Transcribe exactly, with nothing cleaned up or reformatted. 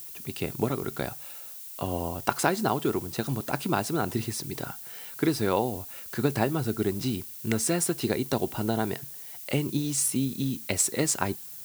좀 이렇게 뭐라 그럴까요? 어, 딱 사이즈 나오죠, 여러분. 제가 뭐 딱히 말씀은 안 드리겠습니다. 그래서요, 그걸 닮아서 그런지 necessity가 있다고 판단하면 N E C E S S I